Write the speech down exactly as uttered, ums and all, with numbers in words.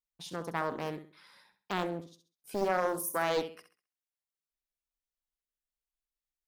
professional development and feels like